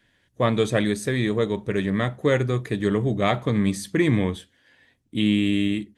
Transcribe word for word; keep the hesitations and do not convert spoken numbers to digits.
cuando salió este videojuego, pero yo me acuerdo que yo lo jugaba con mis primos y